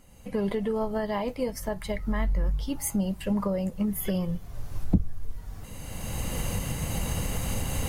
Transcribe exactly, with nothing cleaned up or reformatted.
Able to do a variety of subject matter keeps me from going insane.